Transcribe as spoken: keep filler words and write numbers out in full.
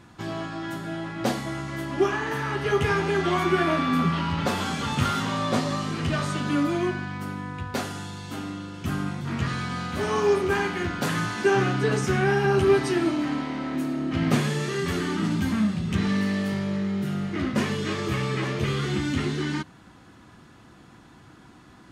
Well, you got me wondering. Yes, you do. Who's making dirty decisions with you?